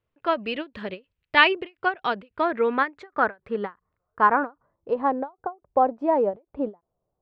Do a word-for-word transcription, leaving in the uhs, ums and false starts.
ଙ୍କ ବିରୁଦ୍ଧରେ ଟାଇ ବ୍ରେକର ଅଧିକ ରୋମାଞ୍ଚକର ଥିଲା କାରଣ ଏହା ନକ୍ଆଉଟ୍ ପର୍ଯ୍ୟାୟରେ ଥିଲା।